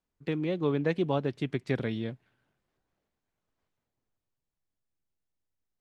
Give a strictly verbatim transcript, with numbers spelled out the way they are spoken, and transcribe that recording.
मियाँ गोविंदा की बहुत अच्छी पिक्चर रही है।